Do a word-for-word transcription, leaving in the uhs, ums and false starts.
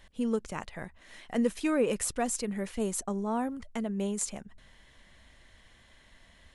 He looked at her, and the fury expressed in her face alarmed and amazed him.